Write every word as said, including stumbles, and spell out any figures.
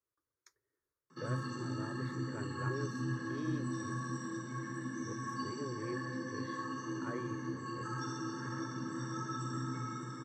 Da es im Arabischen kein langes E gibt, wird es regelmäßig durch Ei ersetzt.